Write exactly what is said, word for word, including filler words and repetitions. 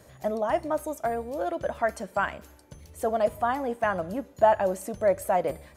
And live mussels are a little bit hard to find. So when I finally found them, you bet I was super excited